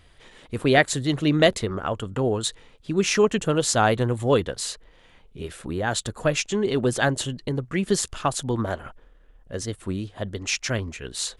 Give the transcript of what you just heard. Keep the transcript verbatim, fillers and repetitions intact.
If we accidentally met him out of doors, he was sure to turn aside and avoid us. If we asked a question, it was answered in the briefest possible manner, as if we had been strangers.